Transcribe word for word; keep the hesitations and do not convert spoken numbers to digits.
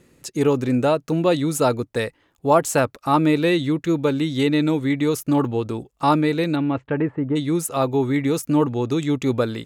ಇರೋದ್ರಿಂದ ತುಂಬ ಯೂಸ್ ಆಗುತ್ತೆ ವಾಟ್ಸ್ಆ್ಯಪ್ ಆಮೇಲೆ ಯೂಟ್ಯೂಬಲ್ಲಿ ಏನೇನೋ ವೀಡಿಯೋಸ್ ನೋಡ್ಬೋದು ಆಮೇಲೆ ನಮ್ಮ ಸ್ಟಡೀಸಿಗೆ ಯೂಸ್ ಆಗೋ ವೀಡಿಯೋಸ್ ನೋಡ್ಬೋದು ಯೂಟ್ಯೂಬಲ್ಲಿ.